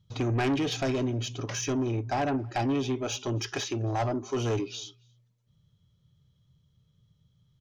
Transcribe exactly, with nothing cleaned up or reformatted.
diumenges feien instrucció militar amb canyes i bastons que simulaven fusells.